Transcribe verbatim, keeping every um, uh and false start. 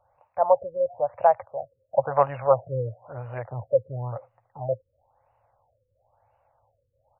ta motywacja w trakcie. A ty wolisz właśnie z jakimś takim